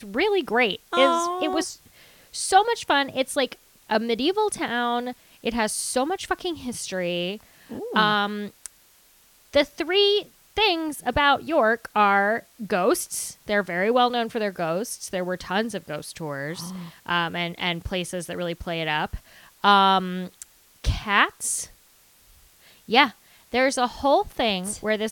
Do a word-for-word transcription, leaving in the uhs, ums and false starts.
really great. It's, it was so much fun. It's like a medieval town. It has so much fucking history. Ooh. Um, the three things about York are ghosts. They're very well known for their ghosts. There were tons of ghost tours oh. um, and, and places that really play it up. Um, cats. Yeah. There's a whole thing where this